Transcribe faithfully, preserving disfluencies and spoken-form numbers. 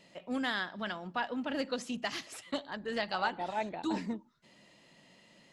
Una, bueno, un par, un par de cositas antes de acabar. Arranca, arranca. Tú,